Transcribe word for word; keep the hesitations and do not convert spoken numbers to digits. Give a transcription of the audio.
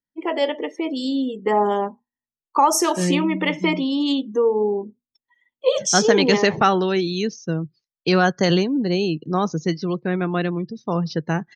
brincadeira preferida, qual o seu filme Uhum. preferido. E Nossa, amiga, você tinha. falou isso, eu até lembrei. Nossa, você desbloqueou uma memória muito forte, tá?